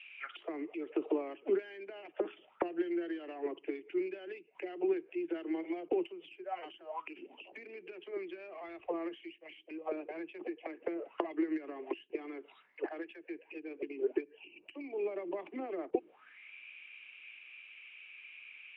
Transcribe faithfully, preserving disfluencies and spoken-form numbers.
yırtıqlar, ürəyində artıq problemlər yaranıbdır. Gündəlik qəbul etdiyi dərmanlar otuz ikidən aşağı düşmüş. Bir müddət öncə ayaqları şişmişdi, hərəkət etməkdə problem yaranmışdı, yəni hərəkət edə bilirdi. Tüm bunlara baxmayaraq